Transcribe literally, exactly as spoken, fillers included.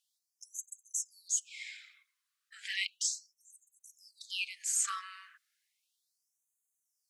that even some